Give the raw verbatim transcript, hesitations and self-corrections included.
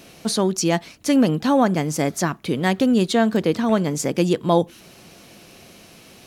個數字啊，證明偷運人蛇集團啊，經已將佢哋偷運人蛇嘅業務